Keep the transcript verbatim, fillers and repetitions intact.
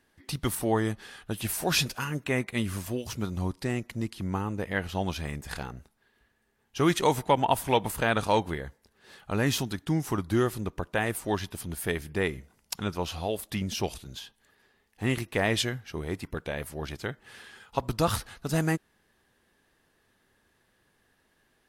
type voor je dat je forsend aankeek en je vervolgens met een hotain knikje maande ergens anders heen te gaan. Zoiets overkwam me afgelopen vrijdag ook weer. Alleen stond ik toen voor de deur van de partijvoorzitter van de V V D en het was half tien 's ochtends. Henry Keizer, zo heet die partijvoorzitter, had bedacht dat hij mijn